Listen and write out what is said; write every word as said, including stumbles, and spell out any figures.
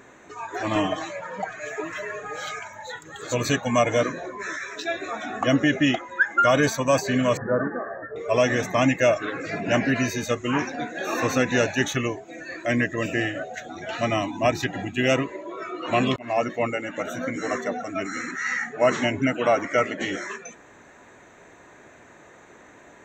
మన తులసి కుమార్ గారు, ఎంపీపీ కార్య సుధా శ్రీనివాస్ గారు, అలాగే స్థానిక ఎంపీటీసీ సభ్యులు, సొసైటీ అధ్యక్షులు అయినటువంటి మన మారిశెట్టి బుజ్జి గారు మండలం ఆదుకోండి అనే పరిస్థితిని కూడా చెప్పడం జరిగింది. వాటిని వెంటనే కూడా అధికారులకి